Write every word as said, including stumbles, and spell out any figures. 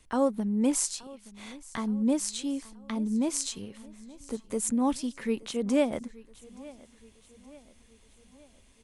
Oh, the mischief, and mischief, and mischief that this naughty creature did.